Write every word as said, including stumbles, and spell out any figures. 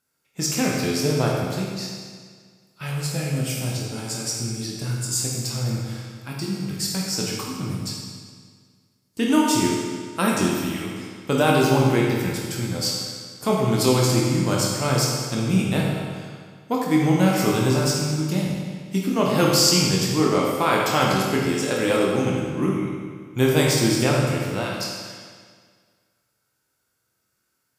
His character is thereby complete. I was very much flattered by his asking me to dance a second time. I did not expect such a compliment. Did not you? I did for you, but that is one great difference between us. Compliments always take you by surprise, and me never. What could be more natural than his asking you again? He could not help seeing that you were about five times as pretty as every other woman in the room. No thanks to his gallantry for that.